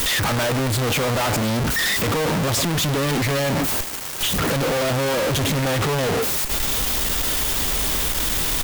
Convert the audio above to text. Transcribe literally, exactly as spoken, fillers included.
a najednou se začalo hrát líp. Jako vlastně přijde, že ten Oleho, řekněme, jako